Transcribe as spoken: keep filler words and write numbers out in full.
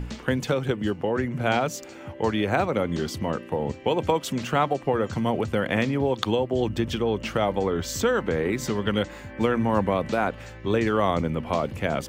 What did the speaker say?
printout of your boarding pass, or do you have it on your smartphone? Well, the folks from Travelport have come out with their annual Global Digital Traveler Survey, so we're going to learn more about that later on in the podcast.